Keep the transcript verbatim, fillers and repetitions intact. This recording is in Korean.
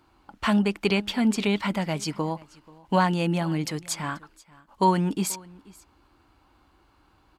방백들의 편지를 받아가지고 왕의 명을 조차 온 이스